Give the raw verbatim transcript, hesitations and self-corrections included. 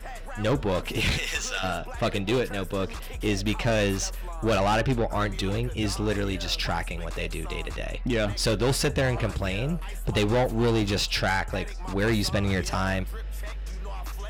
Notebook is uh, fucking do it Notebook is because what a lot of people aren't doing is literally just tracking what they do day to day. Yeah. So they'll sit there and complain, but they won't really just track like where are you spending your time.